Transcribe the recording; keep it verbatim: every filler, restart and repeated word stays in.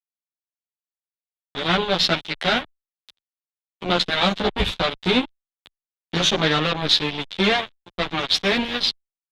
Παράλληλα σαρκικά είμαστε άνθρωποι φθαρτοί, όσο μεγαλώνουμε σε ηλικία, υπάρχουν ασθένειες,